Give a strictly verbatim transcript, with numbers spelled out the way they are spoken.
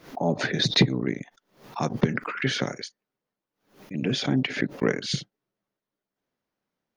of his theory have been criticized in the scientific press.